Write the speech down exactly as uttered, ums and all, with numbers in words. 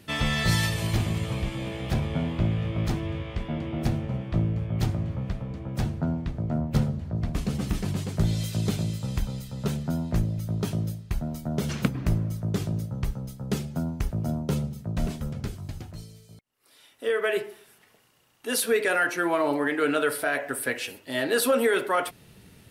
Hey everybody, this week on Archery one oh one we're going to do another Fact or Fiction, and this one here is brought to